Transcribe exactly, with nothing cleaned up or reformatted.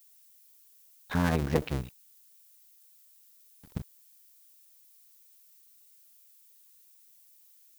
हाँ एग्जैक्टली।